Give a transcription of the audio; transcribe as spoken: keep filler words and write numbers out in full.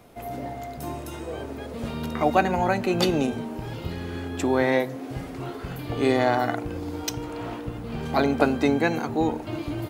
Aku kan emang orang kayak gini, cuek. Ya, paling penting kan aku